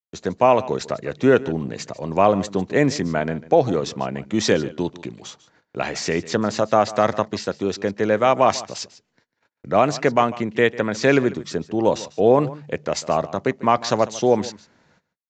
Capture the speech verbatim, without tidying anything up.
palkoista ja työtunneista on valmistunut ensimmäinen pohjoismainen kyselytutkimus. Lähes seitsemänsataa startupissa työskentelevää vastasi. Danske Bankin teettämän selvityksen tulos on, että startupit maksavat Suomessa